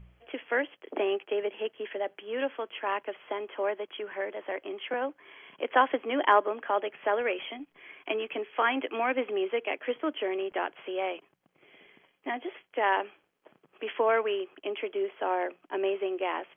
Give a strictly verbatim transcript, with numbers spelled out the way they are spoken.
To first thank David Hickey for that beautiful track of Centaur that you heard as our intro. It's off his new album called Acceleration, and you can find more of his music at crystal journey dot c a. Now, just uh, before we introduce our amazing guest,